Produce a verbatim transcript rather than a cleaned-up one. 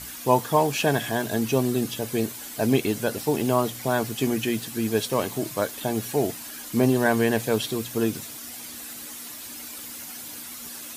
While Kyle Shanahan and John Lynch have been admitted that the forty-niners plan for Jimmy G to be their starting quarterback came before, many around the N F L still to believe the